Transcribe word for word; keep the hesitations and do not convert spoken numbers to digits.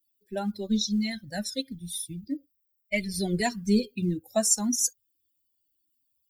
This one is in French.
Plantes originaires d'Afrique du Sud, elles ont gardé une croissance